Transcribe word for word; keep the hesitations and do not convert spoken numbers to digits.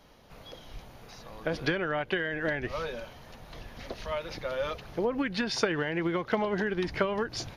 That's dinner right there, ain't it, Randy? Oh yeah. Fry this guy up. And what did we just say, Randy? We gonna come over here to these culverts?